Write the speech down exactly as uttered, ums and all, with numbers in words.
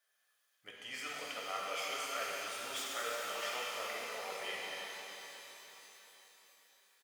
Mit diesem unternahm das Schiff eine Besuchsreise nach Schottland und Norwegen.